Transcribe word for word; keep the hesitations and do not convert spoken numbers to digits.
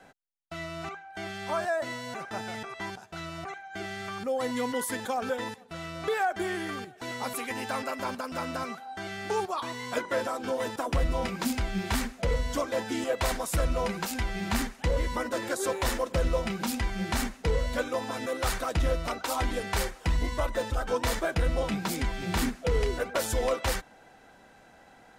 Oye, dueños musicales, baby. Así que dan, dan, dan, dan, dan, dan. Buba, el verano está bueno. Yo le dije vamos a hacerlo. Y manda el queso para morderlo. Que los manes en la calle están calientes. Un par de tragos nos bebemos. Empezó el